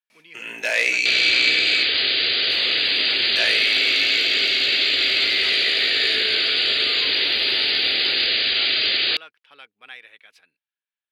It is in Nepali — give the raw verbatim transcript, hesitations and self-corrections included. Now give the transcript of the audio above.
ठलक ठलक बनाइरहेका छन्।